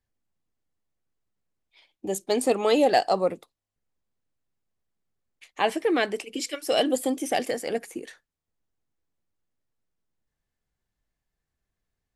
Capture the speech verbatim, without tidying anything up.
ديسبنسر ميه لا برضه. على فكره ما عدتلكيش كام سؤال، بس انتي سألتي اسئله كتير.